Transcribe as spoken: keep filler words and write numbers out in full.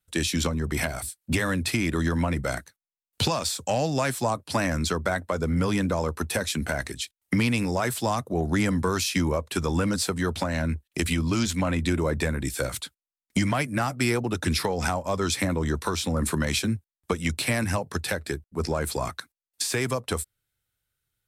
issues on your behalf, guaranteed or your money back. Plus, all LifeLock plans are backed by the Million Dollar Protection Package, meaning LifeLock will reimburse you up to the limits of your plan if you lose money due to identity theft. You might not be able to control how others handle your personal information, but you can help protect it with LifeLock. Save up to